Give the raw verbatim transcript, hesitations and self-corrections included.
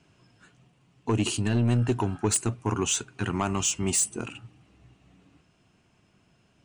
Originalmente compuesta por los hermanos Mr.